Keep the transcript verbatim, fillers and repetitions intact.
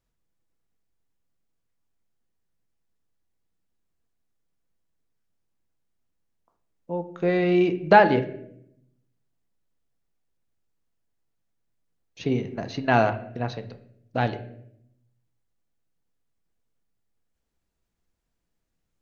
Ok, dale. Sí, na- sin nada, sin acento. Dale.